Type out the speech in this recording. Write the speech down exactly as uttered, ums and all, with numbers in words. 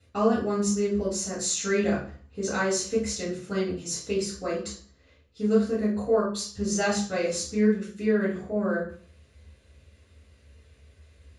All at once Leopold sat straight up, his eyes fixed and flaming, his face white. He looked like a corpse possessed by a spirit of fear and horror.